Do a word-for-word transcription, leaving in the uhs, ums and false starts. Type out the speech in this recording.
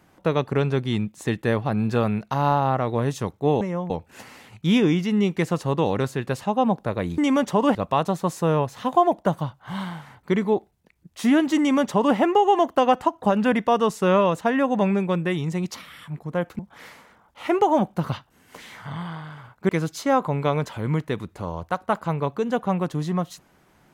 다가 그런 적이 있을 때 완전 아 라고 해주셨고 어, 이의진님께서 저도 어렸을 때 사과 먹다가 이님은 저도 해가 빠졌었어요. 사과 먹다가. 그리고 주현진님은 저도 햄버거 먹다가 턱 관절이 빠졌어요. 살려고 먹는 건데 인생이 참 고달픈 햄버거 먹다가. 그래서 치아 건강은 젊을 때부터 딱딱한 거 끈적한 거 조심합시다.